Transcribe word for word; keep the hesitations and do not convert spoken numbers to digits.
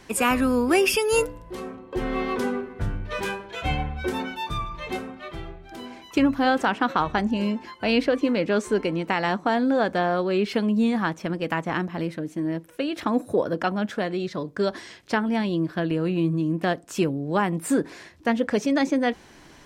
加入微声音。听众朋友早上好，欢迎欢迎收听每周四给您带来欢乐的微声音哈。前面给大家安排了一首现在非常火的刚刚出来的一首歌，张靓颖和刘宇宁的九万字。但是可惜呢，现在